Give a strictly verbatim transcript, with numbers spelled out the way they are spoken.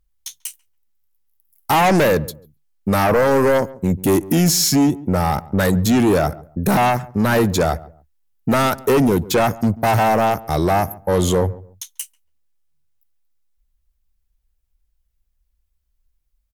Ahmed na-arọ nrọ nke isi na Naịjirịa gaa Niger na-enyocha mpaghara ala ọzọ.